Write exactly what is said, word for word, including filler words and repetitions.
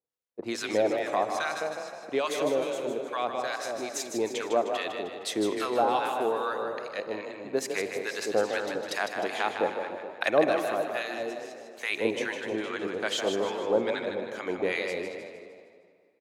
that he's a man of process, but he also knows when the process needs to be interrupted to allow for, in this case, the discernment to have to happen. And on that front, as they enter into an professional role of women in the coming days,